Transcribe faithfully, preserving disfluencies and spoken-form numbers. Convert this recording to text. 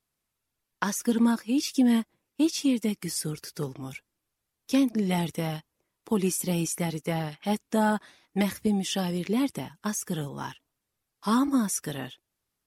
Askırmaq heç kimə heç yerdə qüsur tutulmur. Kəndlilərdə, polis rəisləri də, hətta məxfi müşavirlər də askırırlar. Hamı askırır.